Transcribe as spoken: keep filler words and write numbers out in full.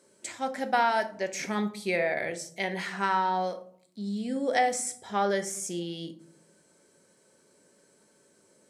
talk about the Trump years and how U S policy